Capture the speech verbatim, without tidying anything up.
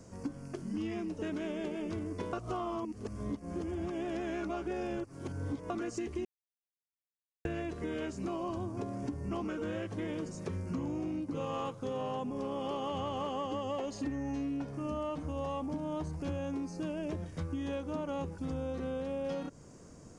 Miénteme, Tom, que vagué, dame si quieres, no, no me dejes nunca jamás, nunca jamás pensé llegar a querer.